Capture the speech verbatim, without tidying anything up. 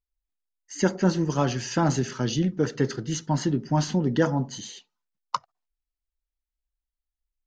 Certains ouvrages fins et fragiles peuvent être dispensés de poinçons de garantie.